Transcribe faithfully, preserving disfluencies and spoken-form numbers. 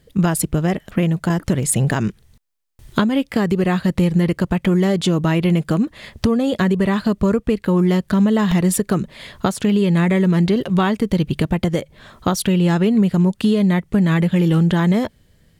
வாசிப்பவர் ரேணுகா துரைசிங்கம். அமெரிக்க அதிபராக தேர்ந்தெடுக்கப்பட்டுள்ள ஜோ பைடனுக்கும் துணை அதிபராக பொறுப்பேற்க உள்ள கமலா ஹாரிஸுக்கும் ஆஸ்திரேலிய நாடாளுமன்றில் வாழ்த்து தெரிவிக்கப்பட்டது. ஆஸ்திரேலியாவின் மிக முக்கிய நட்பு நாடுகளில் ஒன்றான